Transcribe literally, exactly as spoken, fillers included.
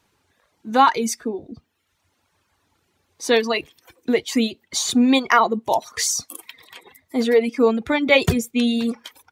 That is cool. So it's like literally mint out of the box. It's really cool. And the print date is the